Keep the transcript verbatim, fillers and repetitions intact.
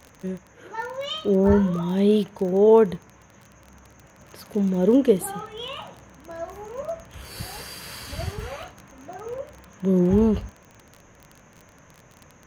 Oh my God, इसको मारूं कैसे? बहू